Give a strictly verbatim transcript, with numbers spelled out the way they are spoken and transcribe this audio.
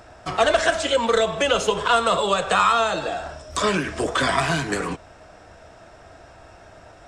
انا ما خافش غير من ربنا سبحانه وتعالى. قلبك عامر